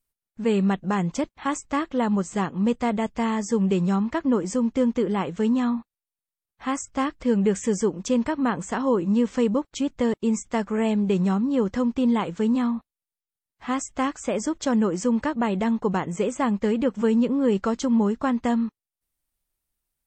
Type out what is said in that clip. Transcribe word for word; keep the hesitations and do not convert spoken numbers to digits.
Về mặt bản chất, hashtag là một dạng metadata dùng để nhóm các nội dung tương tự lại với nhau. Hashtag thường được sử dụng trên các mạng xã hội như Facebook, Twitter, Instagram để nhóm nhiều thông tin lại với nhau. Hashtag sẽ giúp cho nội dung các bài đăng của bạn dễ dàng tới được với những người có chung mối quan tâm.